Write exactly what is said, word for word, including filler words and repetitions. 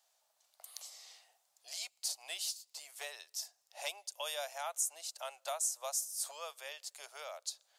Liebt nicht die Welt, hängt euer Herz nicht an das, was zur Welt gehört.